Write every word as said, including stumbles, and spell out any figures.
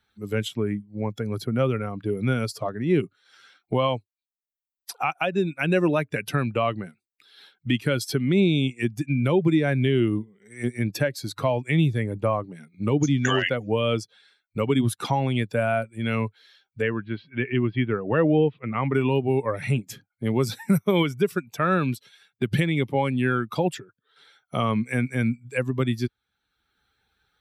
eventually one thing led to another. Now I'm doing this, talking to you. Well, I, I didn't, I never liked that term dogman, because to me, it didn't, nobody I knew in, in Texas called anything a dogman. Nobody knew right. what that was. Nobody was calling it that. You know, they were just, it, it was either a werewolf, an hombre lobo, or a haint. It was, you know, it was different terms depending upon your culture. Um, and, and everybody just